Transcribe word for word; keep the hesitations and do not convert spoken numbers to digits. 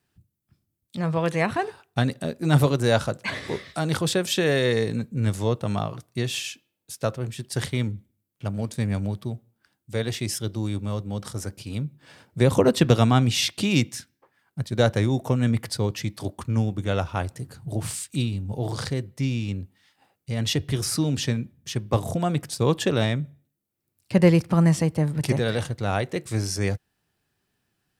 נעבור את זה יחד? אני, נעבור את זה יחד. אני חושב שנבואות אמר, יש סטארט-אפים שצריכים למות והם ימותו, ואלה שישרדו יהיו מאוד מאוד חזקים, ויכול להיות שברמה משקית, את יודעת, היו כל מיני מקצועות שהתרוקנו בגלל ההייטק, רופאים, עורכי דין, אנשי פרסום ש, שברחו מהמקצועות שלהם, כדי להתפרנס היטב בטק. כדי ללכת להייטק, וזה